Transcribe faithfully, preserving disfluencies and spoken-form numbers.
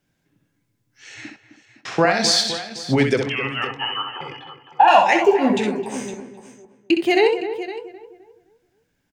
Pressed with the... Oh, I think we're doing... Are you kidding? Are you kidding?